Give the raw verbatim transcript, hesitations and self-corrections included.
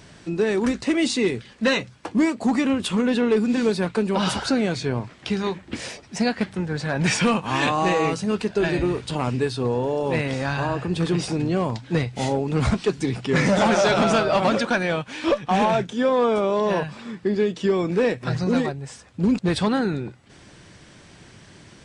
근데 우리 태민 씨, 네. 왜 고개를 절레절레 흔들면서 약간 좀 아, 속상해하세요? 계속 생각했던 대로 잘 안 돼서. 아, 네. 생각했던 네. 대로 잘 안 돼서. 네. 아, 아 그럼 제 점수는요. 네. 어, 오늘 합격 드릴게요. 아, 진짜 감사합니다. 아, 만족하네요. 아, 귀여워요. 네. 굉장히 귀여운데. 방송사고 안 냈어요. 문... 네, 저는